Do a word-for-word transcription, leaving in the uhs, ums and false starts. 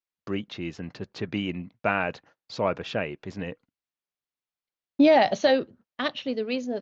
breaches and to, to be in bad cyber shape, isn't it? Yeah, so actually the reason that